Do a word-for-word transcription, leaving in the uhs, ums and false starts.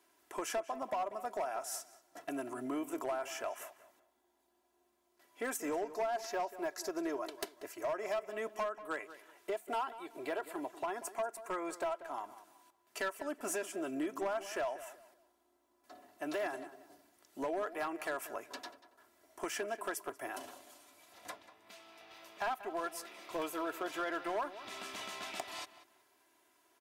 Push up on the bottom of the glass and then remove the glass shelf. Here's the old glass shelf next to the new one. If you already have the new part, great. If not, you can get it from appliance parts pros dot com. Carefully position the new glass shelf and then lower it down carefully. Push in the crisper pan. Afterwards, close the refrigerator door